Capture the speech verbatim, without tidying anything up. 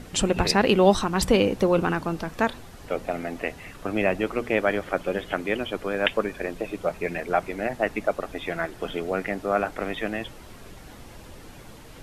suele pasar, sí. Y luego jamás te, te vuelvan a contactar. Totalmente. Pues mira, yo creo que hay varios factores también, no se puede dar por diferentes situaciones. La primera es la ética profesional, pues igual que en todas las profesiones,